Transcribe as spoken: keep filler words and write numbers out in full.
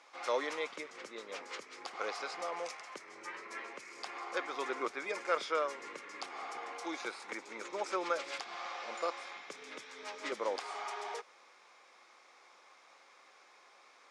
Kaujinieki ieņem preses namu. Epizode ļoti vienkārša. Puisis grib viņus nofilmēt, un tad iebrauc